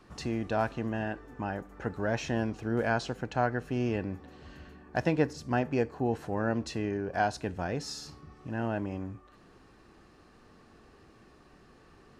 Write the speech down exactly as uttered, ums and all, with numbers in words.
to document my progression through astrophotography, and I think it might be a cool forum to ask advice. You know, I mean,